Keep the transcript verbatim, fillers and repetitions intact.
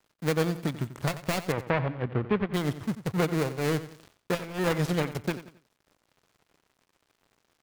hvordan fik du klargjort for ham, at det var det parkeringsplads, du var ved at lave? Jeg kan simpelthen fortælle.